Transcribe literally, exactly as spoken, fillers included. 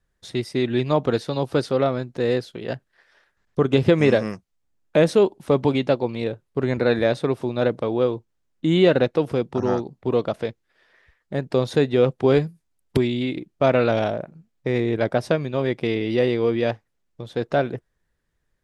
Sí, sí, Luis, no, pero eso no fue solamente eso, ya. Porque es que, mira, Ujú. eso fue poquita comida, porque en realidad solo fue una arepa de huevo. Y el resto fue Ajá. puro, puro café. Entonces yo después fui para la, eh, la casa de mi novia, que ella llegó de viaje. Entonces tarde.